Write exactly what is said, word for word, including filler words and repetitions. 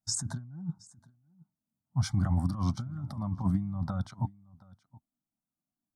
z cytryny, osiem gramów drożdży, to nam powinno dać